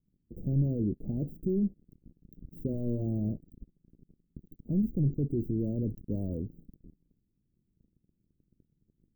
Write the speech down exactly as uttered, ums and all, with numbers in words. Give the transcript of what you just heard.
primarily attached to. So uh, I'm just going to put this right above